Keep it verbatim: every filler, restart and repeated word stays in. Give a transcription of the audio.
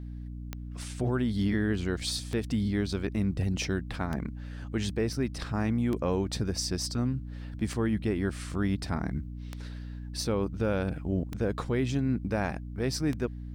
forty years or fifty years of indentured time, which is basically time you owe to the system before you get your free time. So the the equation that basically the